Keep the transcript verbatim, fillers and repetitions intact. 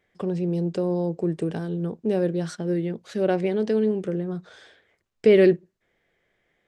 conocimiento cultural, ¿no? De haber viajado yo. Geografía no tengo ningún problema, pero el